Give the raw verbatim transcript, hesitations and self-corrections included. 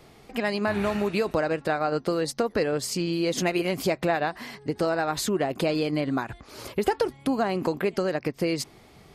Que el animal no murió por haber tragado todo esto, pero sí es una evidencia clara de toda la basura que hay en el mar. Esta tortuga en concreto de la que ustedes